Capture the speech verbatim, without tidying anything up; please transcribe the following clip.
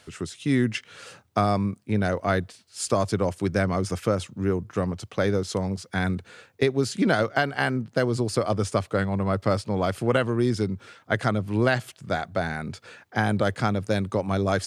which was huge. Um, you know, I'd started off with them. I was the first real drummer to play those songs. And it was, you know, and, and there was also other stuff going on in my personal life. For whatever reason, I kind of left that band and I kind of then got my life